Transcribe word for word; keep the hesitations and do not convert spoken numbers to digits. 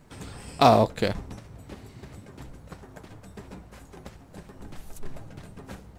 Ah, okay.